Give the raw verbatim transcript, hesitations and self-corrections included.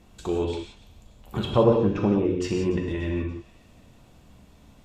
schools. It was published in twenty eighteen in